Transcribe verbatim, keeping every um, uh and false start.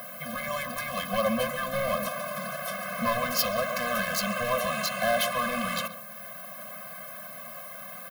Really, really want to mow your lawn. Mow in select areas in Portland's Ashford and region.